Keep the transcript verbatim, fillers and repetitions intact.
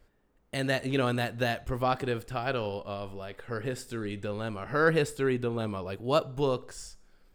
And that, you know, and that, that provocative title of like her history dilemma, her history dilemma, like what books